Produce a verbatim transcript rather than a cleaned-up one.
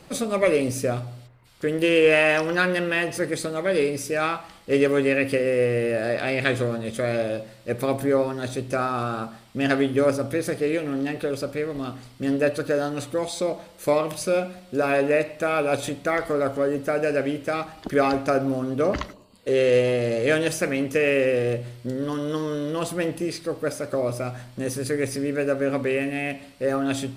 Sono a Valencia, quindi è un anno e mezzo che sono a Valencia e devo dire che hai ragione, cioè è proprio una città meravigliosa. Pensa che io non neanche lo sapevo, ma mi hanno detto che l'anno scorso Forbes l'ha eletta la città con la qualità della vita più alta al mondo e, e onestamente non, non, non smentisco questa cosa, nel senso che si vive davvero bene, è una città